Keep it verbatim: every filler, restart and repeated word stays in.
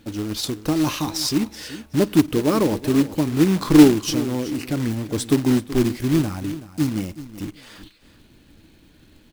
viaggio verso Tallahassee, ma tutto va a rotoli quando incrociano il cammino questo gruppo di criminali inetti.